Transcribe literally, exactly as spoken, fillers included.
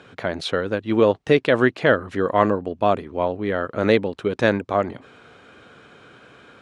kind sir, that you will take every care of your honorable body while we are unable to attend upon you.